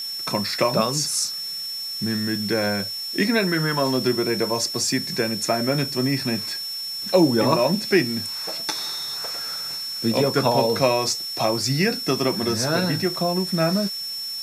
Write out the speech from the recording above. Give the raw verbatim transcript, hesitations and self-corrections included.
Konstanz. Konstanz. Wir müssen, äh, irgendwann müssen wir mal noch darüber reden, was passiert in diesen zwei Monaten, wo ich nicht oh, ja. im Land bin. Videocall. Ob der Podcast pausiert oder ob wir das ja. per Videocall aufnehmen.